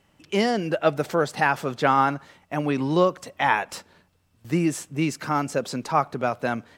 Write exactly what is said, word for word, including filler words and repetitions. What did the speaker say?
end of the first half of John, and we looked at these, these concepts and talked about them.